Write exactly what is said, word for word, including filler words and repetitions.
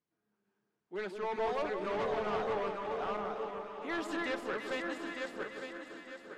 We're gonna throw them all out? No, we're not. Here's the difference. Here's the difference.